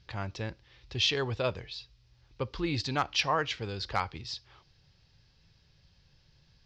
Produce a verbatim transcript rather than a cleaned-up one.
content to share with others. But please do not charge for those copies.